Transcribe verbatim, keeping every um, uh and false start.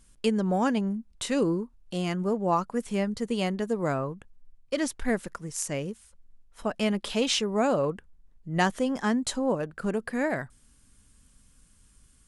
In the morning, too, Anne will walk with him to the end of the road. It is perfectly safe, for in Acacia Road nothing untoward could occur.